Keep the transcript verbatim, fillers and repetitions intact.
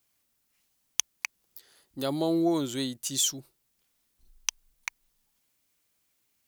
Nyaman wo nzue i tisu.